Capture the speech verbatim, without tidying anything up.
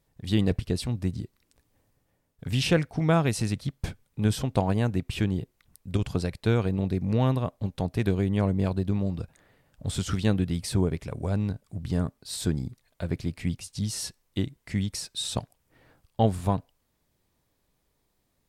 via une application dédiée. Vishal Kumar et ses équipes ne sont en rien des pionniers. D'autres acteurs, et non des moindres, ont tenté de réunir le meilleur des deux mondes. On se souvient de D X O avec la One, ou bien Sony avec les Q X dix et Q X cent. En vain.